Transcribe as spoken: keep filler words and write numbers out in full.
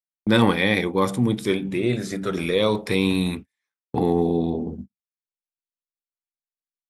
Não é, eu gosto muito dele- deles, Vitor e Léo, tem o